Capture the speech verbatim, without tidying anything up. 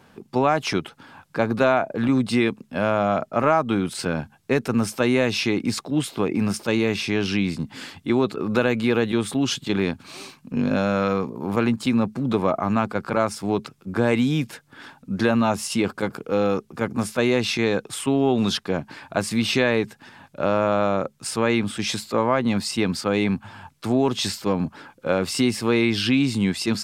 плачут, когда люди э, радуются, это настоящее искусство и настоящая жизнь. И вот, дорогие радиослушатели, э, Валентина Пудова, она как раз вот горит для нас всех, как, э, как настоящее солнышко, освещает э, своим существованием всем, своим творчеством, э, всей своей жизнью, всем